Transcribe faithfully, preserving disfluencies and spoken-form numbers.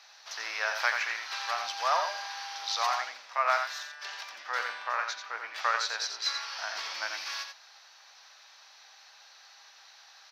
The uh, factory runs well, designing products, improving products, improving processes, uh, implementing